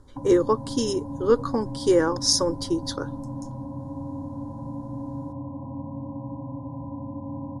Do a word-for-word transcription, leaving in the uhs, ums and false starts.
et Rocky reconquiert son titre.